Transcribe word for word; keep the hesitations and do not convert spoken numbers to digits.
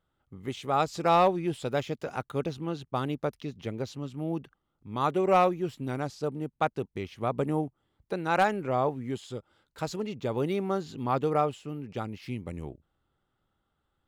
وشواس راؤ یُس سداہ شیتھ تہٕ اکہأٹھ منٛز پانی پت کِس جنگس منٛز موٗد، مادھو راؤ یُس نانا صٲبنہِ پتہٕ پیشوا بنٛیوٚو، تہٕ نارائن راؤ یُس کھسوٕنہِ جوانی منٛز مادھو راؤ سُنٛد جانشین بنٛیوٚو۔